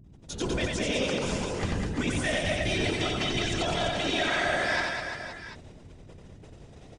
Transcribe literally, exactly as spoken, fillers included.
Stupidity! We said